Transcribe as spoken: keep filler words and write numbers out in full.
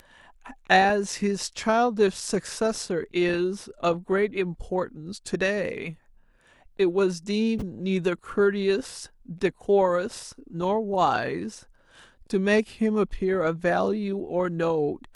as his childish successor is of great importance today. It was deemed neither courteous, decorous, nor wise to make him appear of value or note